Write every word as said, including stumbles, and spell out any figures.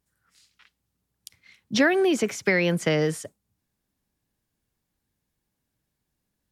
During these experiences,